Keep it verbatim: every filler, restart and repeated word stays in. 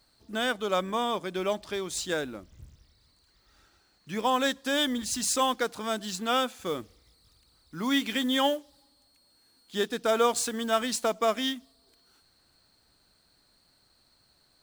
de la mort et de l'entrée au ciel. Durant l'été mille six cent quatre-vingt-dix-neuf, Louis Grignon, qui était alors séminariste à Paris,